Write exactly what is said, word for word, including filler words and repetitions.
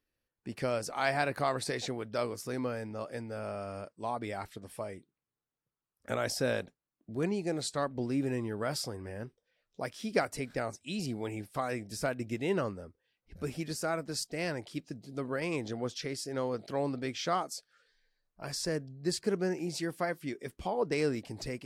because I had a conversation with Douglas Lima in the in the lobby after the fight, and I said, when are you going to start believing in your wrestling, man? Like, he got takedowns easy when he finally decided to get in on them. But he decided to stand and keep the the range and was chasing, you know, and throwing the big shots. I said, this could have been an easier fight for you. If Paul Daly can take